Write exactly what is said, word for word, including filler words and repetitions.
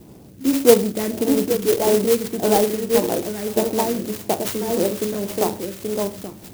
This will be done to mitigate the risk arising from a supply disruption to a single shop.